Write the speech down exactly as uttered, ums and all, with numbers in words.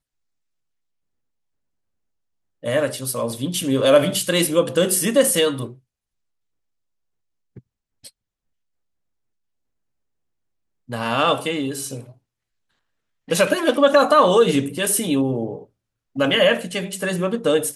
Era, tinha, sei lá, uns vinte mil. Era vinte e três mil habitantes e descendo. Não, que isso. Deixa eu até ver como é que ela tá hoje, porque assim, o... na minha época tinha vinte e três mil habitantes.